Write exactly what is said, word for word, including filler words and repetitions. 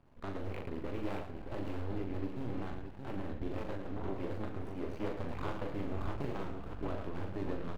أنا الإخبارية الجمهورية اليمنية أن البلاد الموضوعة سياسية حادة وخطيرة وتهدد